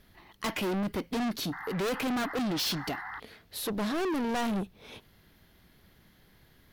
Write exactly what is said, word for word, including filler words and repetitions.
aka yi mata ɗinki da ya kai ma kulli shidda. Subhanallahi.